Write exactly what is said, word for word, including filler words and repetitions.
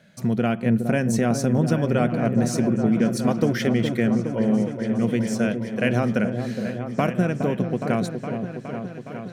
Modrák and Friends. Já jsem Honza Modrák a dnes si budu povídat s Matoušem Ježkem o novince Red Hunter. Partnerem tohoto podcastu